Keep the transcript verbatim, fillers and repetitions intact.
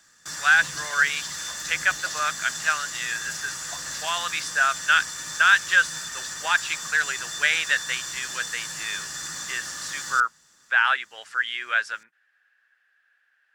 Slash Rory, pick up the book. I'm telling you, this is quality stuff. Not not just the watching clearly, the way that they do what they do is super valuable for you as a